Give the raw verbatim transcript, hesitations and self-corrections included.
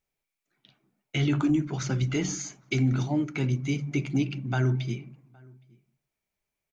Elle est connue pour sa vitesse et une grande qualité technique balle au pied.